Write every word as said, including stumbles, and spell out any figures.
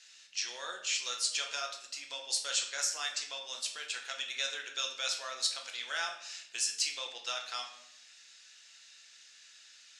George, let's jump out to the T-Mobile special guest line. T-Mobile and Sprint are coming together to build the best wireless company around. Visit T Mobile dot com.